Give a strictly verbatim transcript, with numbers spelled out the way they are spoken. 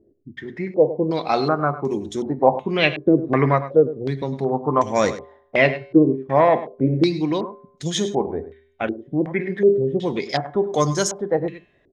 যদি কখনো আল্লাহ না করুক, যদি কখনো একটা ভালো মাত্রার ভূমিকম্প কখনো হয়, একদম সব বিল্ডিং গুলো ধসে পড়বে। আর সব বিল্ডিং গুলো ধসে পড়বে এত কনজাস্টেড একেক